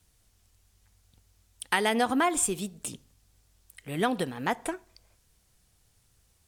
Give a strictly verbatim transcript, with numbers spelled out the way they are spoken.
À la normale, c'est vite dit. Le lendemain matin,